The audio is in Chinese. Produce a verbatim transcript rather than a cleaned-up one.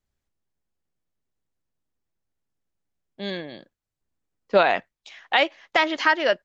嗯，对，哎，但是它这个